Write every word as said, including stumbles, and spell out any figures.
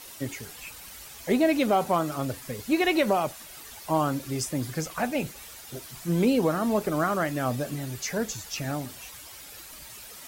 your church? Are you going to give up on, on the faith? You're going to give up on these things? Because I think, for me, when I'm looking around right now, that, man, the church is challenged.